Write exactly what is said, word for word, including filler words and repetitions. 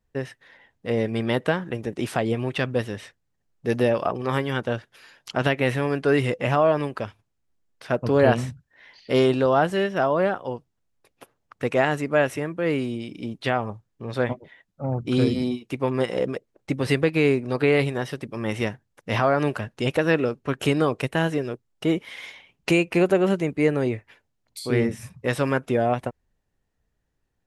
Entonces, eh, mi meta, la intenté y fallé muchas veces, desde a- unos años atrás, hasta que en ese momento dije, es ahora o nunca. O sea, tú Ok. verás, eh, lo haces ahora o te quedas así para siempre y, y chao, no sé. o- Ok. Y tipo, me, eh, me- tipo, siempre que no quería ir al gimnasio, tipo, me decía, es ahora o nunca, tienes que hacerlo. ¿Por qué no? ¿Qué estás haciendo? ¿Qué, qué, qué otra cosa te impide no ir? Sí. Pues eso me activaba bastante.